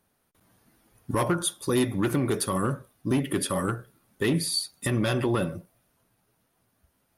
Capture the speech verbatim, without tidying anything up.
Roberts played rhythm guitar, lead guitar, bass and mandolin.